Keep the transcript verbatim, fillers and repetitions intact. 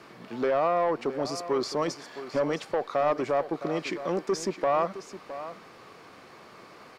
layout, algumas exposições realmente focado já para o cliente antecipar